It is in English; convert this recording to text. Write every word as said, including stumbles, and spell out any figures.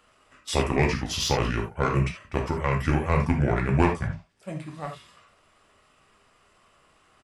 Psychological Society of Ireland, Doctor Anne Keogh. Anne, good morning and welcome. Thank you, Pat.